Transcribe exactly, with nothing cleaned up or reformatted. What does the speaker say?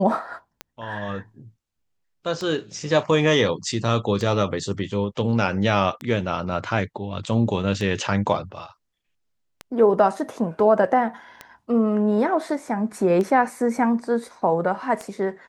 哦，但是新加坡应该也有其他国家的美食，比如东南亚、越南啊、泰国啊、中国那些餐馆吧。有的是挺多的，但嗯，你要是想解一下思乡之愁的话，其实